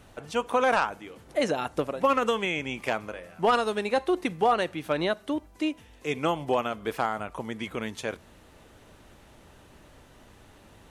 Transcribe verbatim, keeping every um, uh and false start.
Giocola Radio. Esatto, Francesco. Buona domenica, Andrea. Buona domenica a tutti, buona Epifania a tutti. E non buona Befana, come dicono in certi